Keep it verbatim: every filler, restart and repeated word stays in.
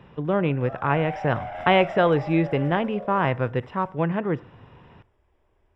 Learning with I X L. I X L is used in ninety-five of the top one hundred